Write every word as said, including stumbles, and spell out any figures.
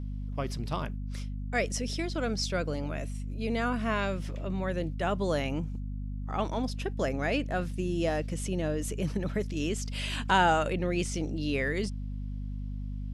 quite some time. All right, so here's what I'm struggling with. You now have a more than doubling, or almost tripling, right, of the uh, casinos in the Northeast uh, in recent years.